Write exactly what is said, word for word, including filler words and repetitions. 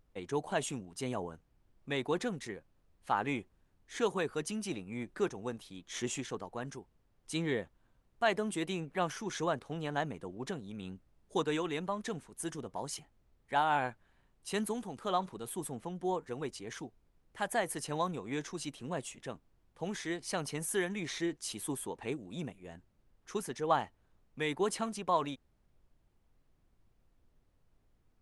每周快讯五件要闻：美国政治、法律、社会和经济领域各种问题持续受到关注。今日，拜登决定让数十万同年来美的无证移民获得由联邦政府资助的保险。然而，前总统特朗普的诉讼风波仍未结束，他再次前往纽约出席庭外取证，同时向前私人律师起诉索赔五亿美元。除此之外，美国枪击暴力